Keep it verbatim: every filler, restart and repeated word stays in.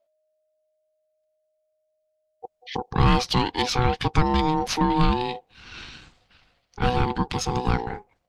Por supuesto, y sabes que también influye ahí. Hay algo que se le llama